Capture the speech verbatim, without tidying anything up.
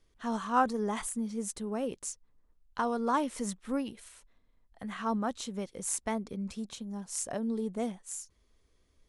How hard a lesson it is to wait. Our life is brief, and how much of it is spent in teaching us only this.